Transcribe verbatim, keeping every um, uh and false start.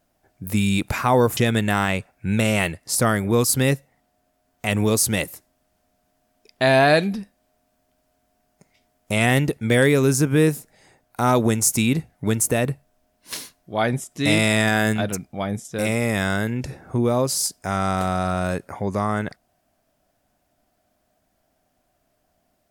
the Power of Gemini Man, starring Will Smith and Will Smith. And? And Mary Elizabeth uh, Winstead. Winstead. Weinstein? And, I don't, Weinstead. And who else? Uh, hold on.